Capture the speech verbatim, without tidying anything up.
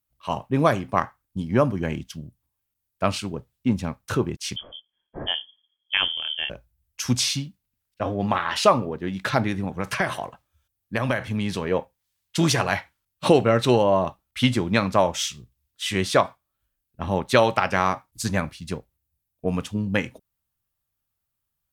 好，另外一半你愿不愿意租？当时我印象特别清楚，初七，然后我马上我就一看这个地方，我说太好了，两百平米左右租下来，后边做啤酒酿造室、学校，然后教大家自酿啤酒。我们从美国